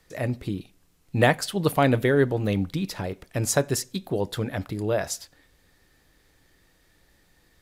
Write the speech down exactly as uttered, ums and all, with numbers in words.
N P. Next, we'll define a variable named dtype and set this equal to an empty list.